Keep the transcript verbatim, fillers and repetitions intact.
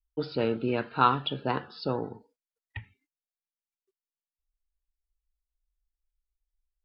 also be a part of that soul.